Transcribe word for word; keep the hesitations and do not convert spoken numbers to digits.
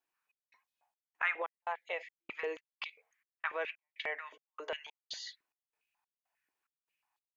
I wonder if he will ever get rid of all the names.